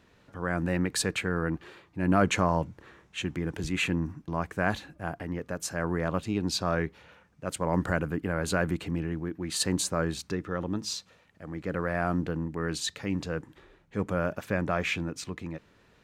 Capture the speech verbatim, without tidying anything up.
around them, et cetera. And, you know, no child should be in a position like that, uh, and yet that's our reality. And so that's what I'm proud of it. You know, as A V community, we, we sense those deeper elements and we get around and we're as keen to help a, a foundation that's looking at